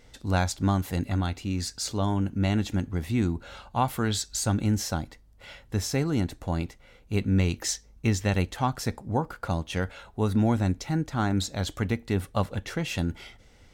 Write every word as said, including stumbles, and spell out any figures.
last month in M I T's Sloan Management Review offers some insight. The salient point it makes is that a toxic work culture was more than ten times as predictive of attrition